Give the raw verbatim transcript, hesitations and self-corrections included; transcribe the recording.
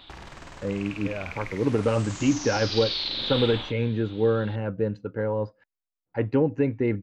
They, we yeah. talked a little bit about on the deep dive what some of the changes were and have been to the parallels. I don't think they've